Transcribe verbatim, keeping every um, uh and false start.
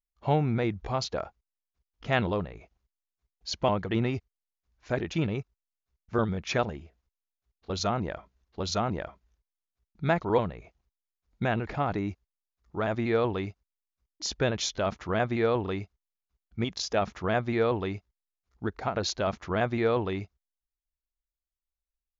homemade pasta, cannelloni, spaghetti, fettuccine, vermicelli, lasagna, lasagna, macaroni, manicotti, ravioli, spinach stuffed ravioli, meat stuffed ravioli, ricotta stuffed ravioli,